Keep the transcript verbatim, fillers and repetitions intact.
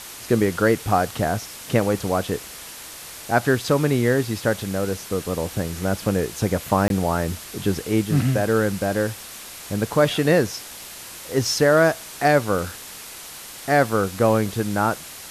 It's going to be a great podcast. Can't wait to watch it. After so many years, you start to notice the little things, and that's when it, it's like a fine wine. It just ages mm-hmm. better and better. And the question is, is Sarah ever, ever going to not